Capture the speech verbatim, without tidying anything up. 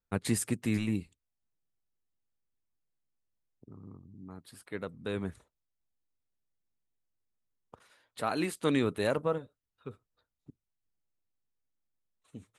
माचिस की तीली। हम्म, माचिस के डब्बे में। चालीस तो नहीं होते यार पर।